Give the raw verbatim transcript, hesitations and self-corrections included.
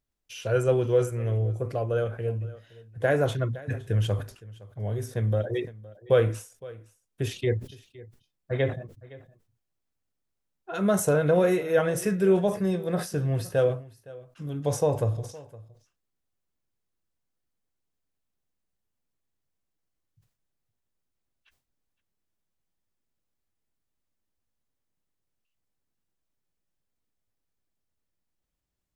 مش عايز ازود وزن وكتله عضليه والحاجات دي. انت عايز عشان ابقى فت مش اكتر، هو جسمي بقى ايه، كويس، مفيش كيرش، حاجات. مثلا اللي هو ايه يعني صدري وبطني بنفس المستوى، بالبساطه خالص.